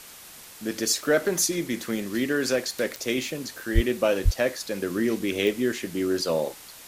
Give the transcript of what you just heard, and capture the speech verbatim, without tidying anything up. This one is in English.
The discrepancy between readers' expectations created by the text and the real behavior should be resolved.